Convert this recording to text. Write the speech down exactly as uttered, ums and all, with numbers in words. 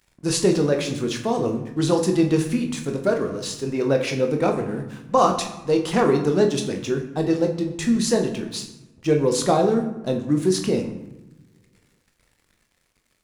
The state elections which followed resulted in defeat for the Federalists in the election of the governor, but they carried the legislature and elected two senators, General Schuyler and Rufus King.